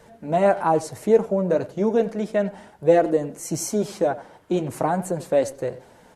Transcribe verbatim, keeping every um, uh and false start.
Mehr als vierhundert Jugendlichen werden sie sicher in Franzensfeste